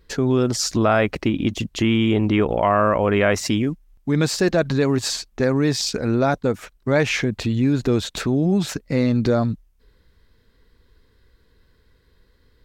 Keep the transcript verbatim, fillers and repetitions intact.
tools like the E G G in the O R or the I C U? We must say that there is there is a lot of pressure to use those tools, and um,